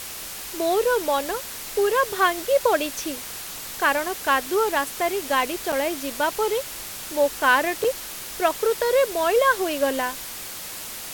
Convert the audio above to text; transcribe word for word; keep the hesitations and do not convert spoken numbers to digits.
ମୋର ମନ ପୁରା ଭାଙ୍ଗି ପଡ଼ିଛି, କାରଣ କାଦୁଅ ରାସ୍ତାରେ ଗାଡ଼ି ଚଳାଇ ଯିବା ପରେ ମୋ କାରଟି ପ୍ରକୃତରେ ମଇଳା ହୋଇଗଲା।